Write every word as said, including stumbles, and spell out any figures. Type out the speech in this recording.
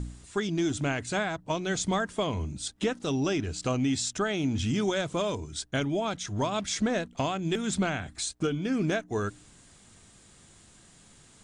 Free Newsmax app on their smartphones. Get the latest on these strange U F Os and watch Rob Schmitt on Newsmax, the new network